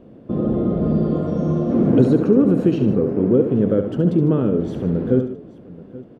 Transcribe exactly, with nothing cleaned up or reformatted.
As the crew of a fishing boat were working about twenty miles from the coast,